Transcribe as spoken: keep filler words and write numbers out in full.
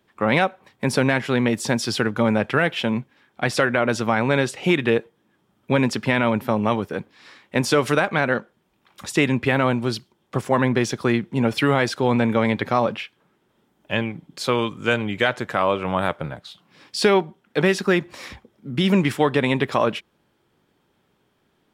growing up. And so naturally it made sense to sort of go in that direction. I started out as a violinist, hated it, went into piano and fell in love with it. And so for that matter, stayed in piano and was performing basically, you know, through high school and then going into college. And so then you got to college, and what happened next? So basically, even before getting into college,